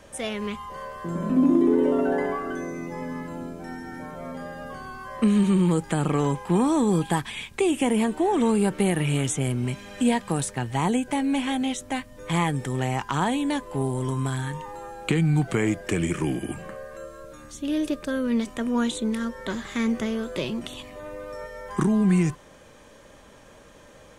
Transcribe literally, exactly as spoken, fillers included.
insieme. Mutta Rukulta, tiikerihän kuuluu jo perheeseemme, ja koska välitämme hänestä, hän tulee aina kuulumaan. Kengu peitteli Ruun. Silti toivon, että voisin auttaa häntä jotenkin. Ruu mietti.